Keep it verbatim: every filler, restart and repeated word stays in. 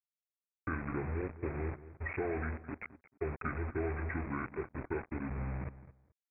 El gran motor usaba dientes, aunque no estaban hechos de las piezas del mundo.